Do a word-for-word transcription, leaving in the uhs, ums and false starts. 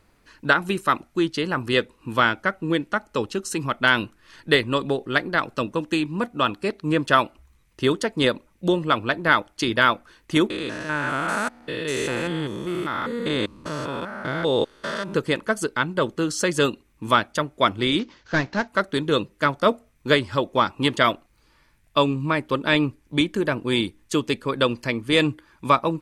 đã vi phạm quy chế làm việc và các nguyên tắc tổ chức sinh hoạt Đảng, để nội bộ lãnh đạo Tổng Công ty mất đoàn kết nghiêm trọng, thiếu trách nhiệm, buông lỏng lãnh đạo, chỉ đạo, thiếu thực hiện các dự án đầu tư xây dựng và trong quản lý, khai thác các tuyến đường cao tốc gây hậu quả nghiêm trọng. Ông Mai Tuấn Anh, Bí thư Đảng ủy, Chủ tịch Hội đồng thành viên và ông